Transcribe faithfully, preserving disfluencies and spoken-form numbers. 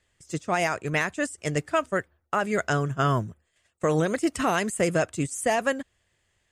to try out your mattress in the comfort of your own home. For a limited time, save up to seven